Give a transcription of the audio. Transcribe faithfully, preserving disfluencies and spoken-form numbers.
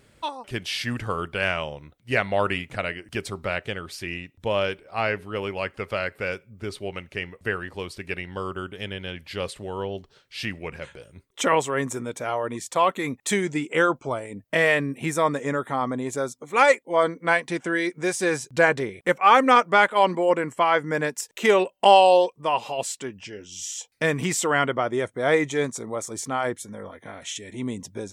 can shoot her down. Yeah, Marty kind of gets her back in her seat, but I really like the fact that this woman came very close to getting murdered, and in a just world, she would have been. Charles Rain's in the tower, and he's talking to the airplane, and he's on the intercom, and he says, Flight one ninety-three, this is Daddy. If I'm not back on board in five minutes, kill all the hostages. And he's surrounded by the F B I agents and Wesley Snipes, and they're like, ah, shit, he means business.